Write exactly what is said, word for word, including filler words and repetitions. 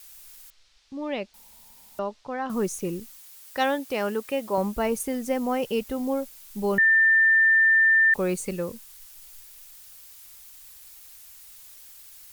মোৰ account block কৰা হৈছিল কাৰণ তেওঁলোকে গম পাইছিল যে মই এইটো মোৰ বন্ধুৰ কৰিছিলোঁ।